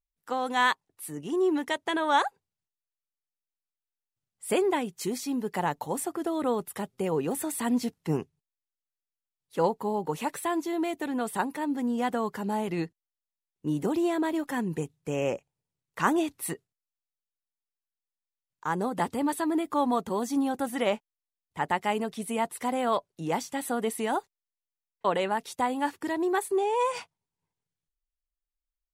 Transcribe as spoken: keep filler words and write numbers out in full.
行が次に向かったのは、仙台中心部から高速道路を使っておよそさんじゅっぷん、標高ごひゃくさんじゅうメートルの山間部に宿を構える緑山旅館別邸花月。あの伊達政宗公も湯治に訪れ、戦いの傷や疲れを癒したそうですよ。これは期待が膨らみますね。